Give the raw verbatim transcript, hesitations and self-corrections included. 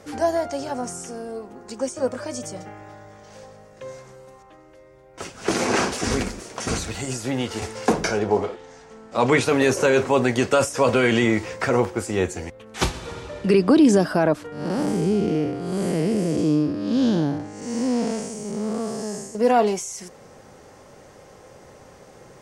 Да-да, это я вас э, пригласила. Проходите. Ой, Господи, извините, ради бога. Обычно мне ставят под ноги таз с водой или коробку с яйцами. Григорий Захаров. Собирались